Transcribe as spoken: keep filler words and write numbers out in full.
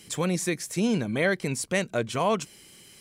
twenty sixteen, Americans spent a jaw